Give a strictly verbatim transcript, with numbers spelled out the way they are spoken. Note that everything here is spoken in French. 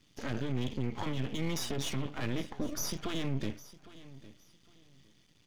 a donné une première initiation à l'éco-citoyenneté.